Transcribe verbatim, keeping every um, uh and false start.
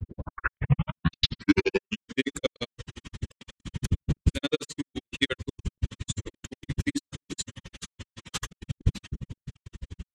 make uh, another few here too. So would you please